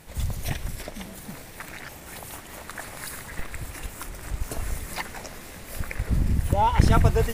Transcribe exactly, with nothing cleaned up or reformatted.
अशा पद्धती